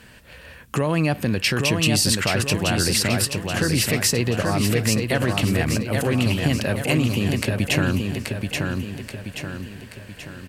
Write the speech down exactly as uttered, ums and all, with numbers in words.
Growing up in the Church Growing of Jesus Christ of Latter-day Saints, Kirby fixated Kirby on living fixated every on commandment, avoiding a hint of anything that could be termed